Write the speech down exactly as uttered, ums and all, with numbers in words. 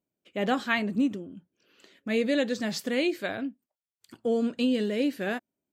ja, dan ga je het niet doen. Maar je wil er dus naar streven om in je leven